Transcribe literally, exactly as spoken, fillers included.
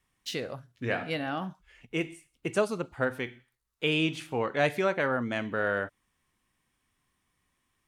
shoe. Yeah. You know? It's it's also the perfect age for, I feel like I remember